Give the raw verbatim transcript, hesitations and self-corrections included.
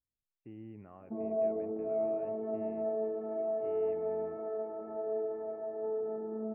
Sí, no, definitivamente. La verdad es que em,